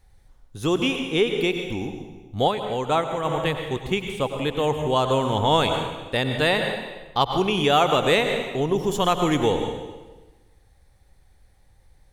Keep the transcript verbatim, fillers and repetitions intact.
যদি এই কে'কটো মই অৰ্ডাৰ কৰা মতে সঠিক চকলেটৰ সোৱাদৰ নহয় তেন্তে আপুনি ইয়াৰ বাবে অনুশোচনা কৰিব।